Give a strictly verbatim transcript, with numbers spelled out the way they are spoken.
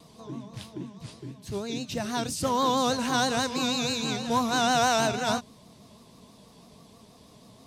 تویی که هر سال حرمی محرم